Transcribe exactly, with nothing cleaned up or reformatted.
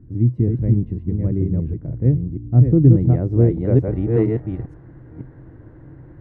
развитие хронических болезней ЖКТ, особенно язва и гастрит.